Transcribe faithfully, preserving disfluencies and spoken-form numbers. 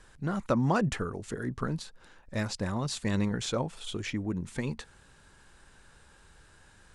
"Not the mud turtle, Fairy Prince?" asked Alice, fanning herself so she wouldn't faint.